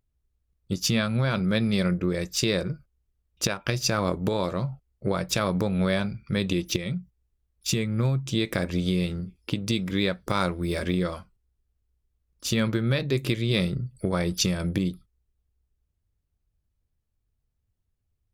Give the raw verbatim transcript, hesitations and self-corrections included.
I ceng angwen me nino dwe acel, cakke cawa aboro wa cawa abongwen me dyeceng, ceng nwongo tye ka ryeny ki digri apar wiye aryo. Ceng obimedde ki ryeny wa i ceng abic.